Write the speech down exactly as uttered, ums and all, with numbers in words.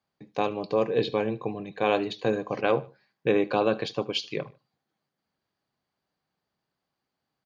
Per tal motor es varen comunicar a la llista de correu dedicada a aquesta qüestió.